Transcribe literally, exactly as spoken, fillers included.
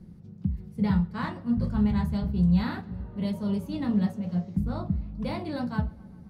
Sedangkan untuk kamera selfie-nya beresolusi enam belas megapiksel dan dilengkapi